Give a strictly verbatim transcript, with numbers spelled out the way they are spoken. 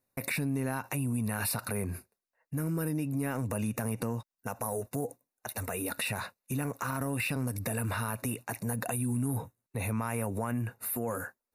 Action nila ay winasak rin. Nang marinig niya ang balitang ito, napaupo at napaiyak siya. Ilang araw siyang nagdalamhati at nag-ayuno. Nehemiah one four.